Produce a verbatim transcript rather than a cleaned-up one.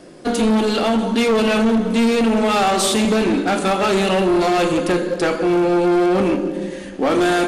والأرض وله الدين واصبا أفغير الله تتقون وما